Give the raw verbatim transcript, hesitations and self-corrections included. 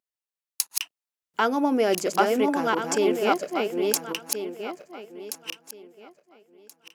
Ang'o momiyo Jo-Afrika ok tim